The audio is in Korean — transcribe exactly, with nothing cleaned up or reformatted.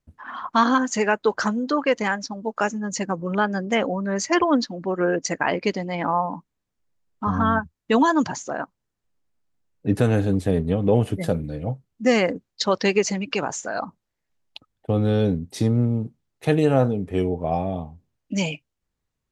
아, 제가 또 감독에 대한 정보까지는 제가 몰랐는데 오늘 새로운 정보를 제가 알게 되네요. 아하, 음, 영화는 봤어요. 이터널 선샤인이요? 너무 네. 좋지 않나요? 네, 저 되게 재밌게 봤어요. 저는 짐 캐리라는 배우가 네.